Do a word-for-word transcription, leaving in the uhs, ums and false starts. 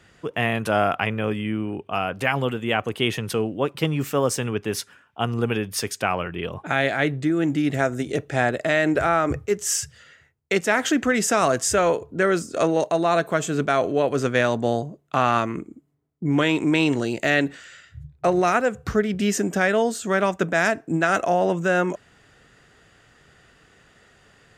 And uh, I know you uh, downloaded the application. So what can you fill us in with this unlimited six dollar deal? I, I do indeed have the iPad, and um, it's it's actually pretty solid. So there was a, a lot of questions about what was available um, main, mainly, and a lot of pretty decent titles right off the bat. Not all of them